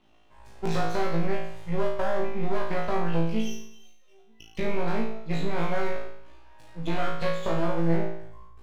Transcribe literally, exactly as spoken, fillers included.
इस चर्चा में युवा युवा नेता मंडल की टीम बनाई जिसमें हमारे जिला अध्यक्ष चौहान ने